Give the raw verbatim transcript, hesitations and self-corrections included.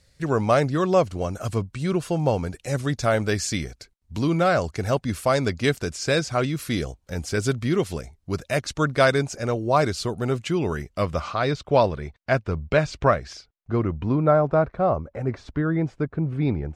To remind your loved one of a beautiful moment every time they see it. Blue Nile can help you find the gift that says how you feel and says it beautifully, with expert guidance and a wide assortment of jewelry of the highest quality at the best price. Go to Blue Nile dot com and experience the convenience